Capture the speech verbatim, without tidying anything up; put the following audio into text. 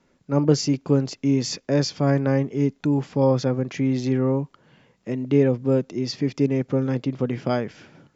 number sequence is S five nine eight two four seven three zero and date of birth is fifteen April nineteen forty five